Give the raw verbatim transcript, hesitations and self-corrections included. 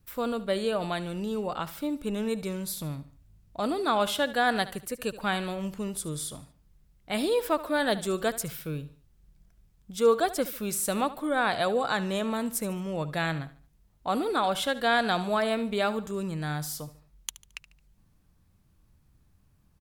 fo no bɛyɛ ɔmanyɔni wɔ afempini ne di nson. Ɔno na ɔhwɛ Ghana keteke kwan no mpuntuo so. Ɛhenfa kora na Joe Gatefree. Joe Gatefree Samakura a ɛwɔ Anema ntem mu wɔ Ghana. Ɔno na ɔhwɛ Ghana mmoayɛmbea ahodoɔ nyinaa so.